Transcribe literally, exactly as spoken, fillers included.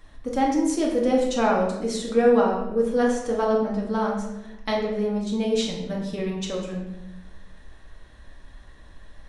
The tendency of the deaf child is to grow up with less development of lungs and of the imagination when hearing children.